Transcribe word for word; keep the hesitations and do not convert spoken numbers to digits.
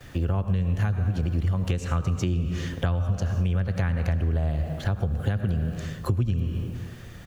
อีกรอบหนึ่งถ้าคุณผู้หญิงได้อยู่ที่ห้องเกสต์เฮาส์จริงๆเราคงจะมีมาตรการในการดูแลถ้าผมถ้าคุณหญิงคุณผู้หญิง